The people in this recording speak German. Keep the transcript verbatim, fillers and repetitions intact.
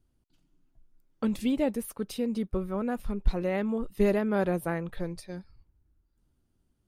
Und wieder diskutieren die Bewohner von Palermo, wer der Mörder sein könnte.